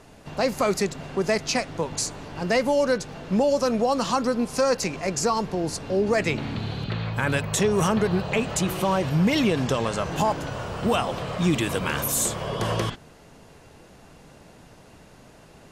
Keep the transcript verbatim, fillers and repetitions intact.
They've voted with their checkbooks, and they've ordered more than one hundred thirty examples already. And at two hundred eighty-five million dollars a pop, well, you do the maths.